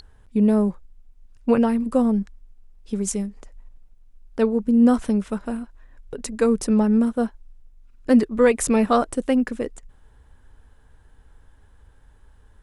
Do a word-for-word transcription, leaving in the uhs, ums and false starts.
You know, when I am gone," he resumed, "there will be nothing for her but to go to my mother, and it breaks my heart to think of it."